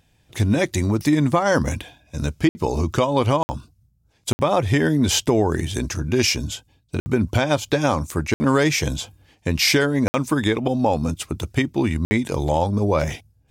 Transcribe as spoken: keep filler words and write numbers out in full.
connecting with the environment and the people who call it home. It's about hearing the stories and traditions that have been passed down for generations and sharing unforgettable moments with the people you meet along the way.